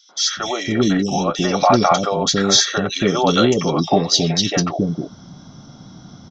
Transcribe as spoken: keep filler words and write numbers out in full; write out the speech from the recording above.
是位于美国内华达州城市雷诺的一座公营建筑。